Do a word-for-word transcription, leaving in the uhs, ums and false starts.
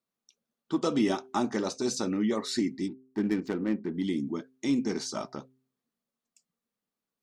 Tuttavia anche la stessa New York City, tendenzialmente bilingue, è interessata.